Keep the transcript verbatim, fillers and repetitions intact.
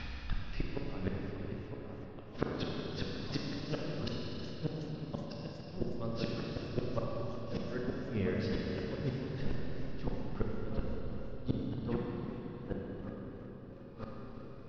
years.